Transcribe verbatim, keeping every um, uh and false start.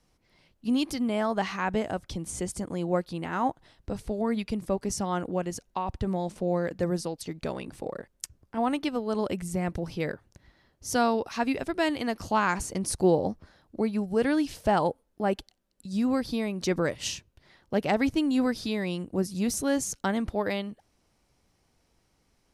You need to nail the habit of consistently working out before you can focus on what is optimal for the results you're going for. I want to give a little example here. So, have you ever been in a class in school where you literally felt like you were hearing gibberish? Like everything you were hearing was useless, unimportant,